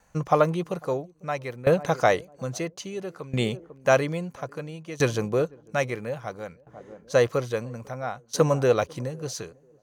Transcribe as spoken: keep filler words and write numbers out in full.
फालांगिफोरखौ नागिरनो थाखाय मोनसे थि रोखोमनि दारिमिन थाखोनि गेजेरजोंबो नागिरनो हागोन, जायफोरजों नोंथाङा सोमोन्दो लाखिनो गोसो।